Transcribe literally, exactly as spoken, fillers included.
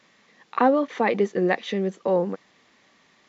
I will fight this election with all my